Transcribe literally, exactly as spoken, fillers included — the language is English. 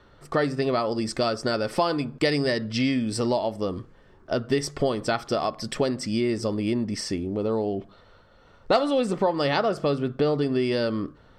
The crazy thing about all these guys now, they're finally getting their dues, a lot of them, at this point, after up to twenty years on the indie scene, where they're all... That was always the problem they had, I suppose, with building the um,